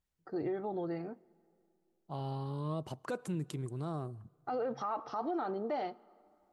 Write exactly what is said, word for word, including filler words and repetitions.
그 일본 오뎅은? 아, 밥 같은 느낌이구나. 아, 그 밥, 밥은 아닌데,